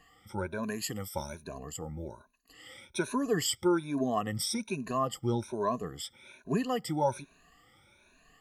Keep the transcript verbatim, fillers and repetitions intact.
for a donation of five dollars or more. To further spur you on in seeking God's will for others, we'd like to offer